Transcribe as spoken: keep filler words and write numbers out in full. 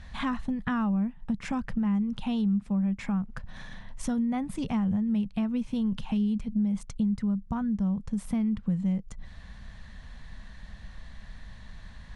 half an hour, a truck man came for her trunk. So Nancy Ellen made everything Kate had missed into a bundle to send with it.